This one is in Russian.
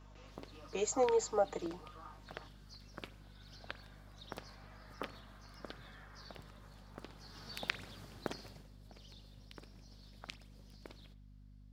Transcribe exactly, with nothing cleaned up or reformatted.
Песня «Не смотри».